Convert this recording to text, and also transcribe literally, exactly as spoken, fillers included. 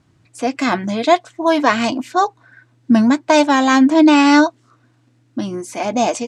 sẽ cảm thấy rất vui và hạnh phúc. Mình bắt tay vào làm thôi nào. Mình sẽ để chiếc